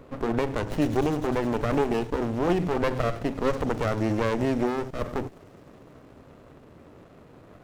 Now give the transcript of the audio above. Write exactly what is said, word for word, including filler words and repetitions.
product अच्छी winning product निकालेंगे तो वही प्रोडक्ट आपकी कॉस्ट बचा दी जाएगी जो आपको